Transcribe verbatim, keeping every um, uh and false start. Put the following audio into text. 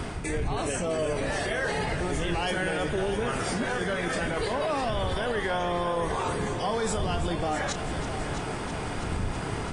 Awesome. So, Sharon, turn it up a little bit. We're going to turn it up. Oh, there we go. Always a lively box.